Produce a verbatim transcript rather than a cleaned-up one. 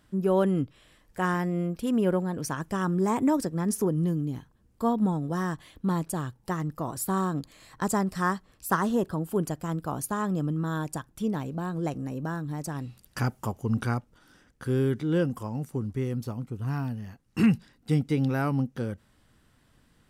ยนต์การที่มีโรงงานอุตสาหกรรมและนอกจากนั้นส่วนหนึ่งเนี่ยก็มองว่ามาจากการก่อสร้างอาจารย์คะสาเหตุของฝุ่นจากการก่อสร้างเนี่ยมันมาจากที่ไหนบ้างแหล่งไหนบ้างคะอาจารย์ครับขอบคุณครับคือเรื่องของฝุ่น พี เอ็ม สองจุดห้า เนี่ย จริงๆแล้วมันเกิด